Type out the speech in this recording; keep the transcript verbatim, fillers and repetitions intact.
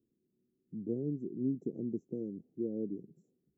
Brands need to understand their audience.